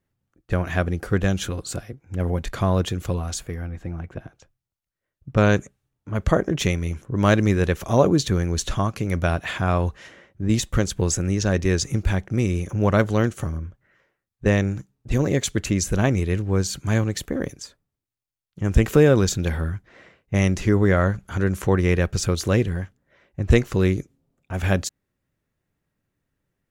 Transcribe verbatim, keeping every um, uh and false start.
don't have any credentials. I never went to college in philosophy or anything like that. But my partner, Jamie, reminded me that if all I was doing was talking about how these principles and these ideas impact me and what I've learned from them, then the only expertise that I needed was my own experience. And thankfully, I listened to her. And here we are, one hundred forty-eight episodes later. And thankfully, I've had